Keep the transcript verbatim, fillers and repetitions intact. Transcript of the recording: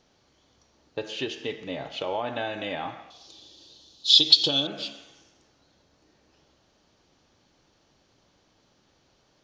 That's just nip now. So I know now six turns.